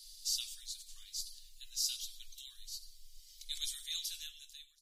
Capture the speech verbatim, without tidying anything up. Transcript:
sufferings of Christ and the subsequent glories. It was revealed to them that they were